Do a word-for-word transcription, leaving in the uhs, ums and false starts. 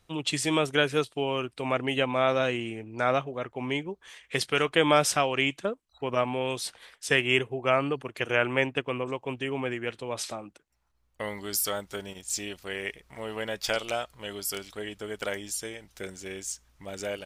Muchísimas gracias por tomar mi llamada y nada, jugar conmigo. Espero que más ahorita podamos seguir jugando porque realmente cuando hablo contigo me divierto bastante. Un gusto, Anthony. Sí, fue muy buena charla. Me gustó el jueguito que trajiste. Entonces, más adelante.